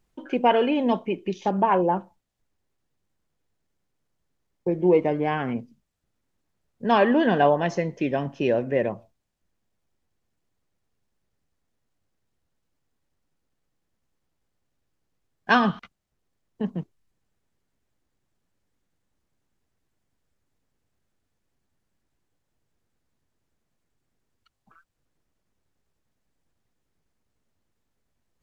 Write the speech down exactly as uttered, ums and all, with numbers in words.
Tutti Parolin pi- Pizzaballa? Quei due italiani. No, e lui non l'avevo mai sentito, anch'io, è vero. Ah,